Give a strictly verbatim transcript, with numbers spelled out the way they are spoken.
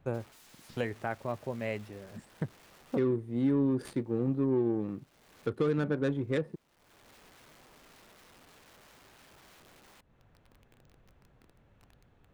flertar com a comédia. Eu vi o segundo... Eu tô, na verdade, reassistindo.